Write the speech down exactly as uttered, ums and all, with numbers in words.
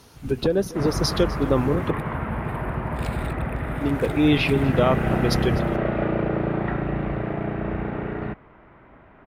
The genus is associated with the monotypic meaning the Asian dark-breasted squirrel.